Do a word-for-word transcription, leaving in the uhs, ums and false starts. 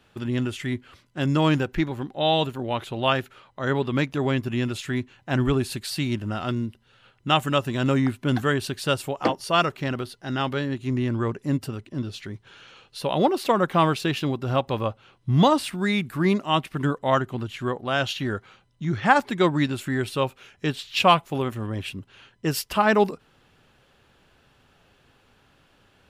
within the industry, and knowing that people from all different walks of life are able to make their way into the industry and really succeed. And I'm not for nothing, I know you've been very successful outside of cannabis and now been making the inroad into the industry. So I want to start our conversation with the help of a must-read Green Entrepreneur article that you wrote last year. You have to go read this for yourself. It's chock full of information. It's titled